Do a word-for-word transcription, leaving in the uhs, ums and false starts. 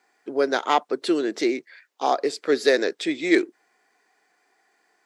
when the opportunity uh, is presented to you.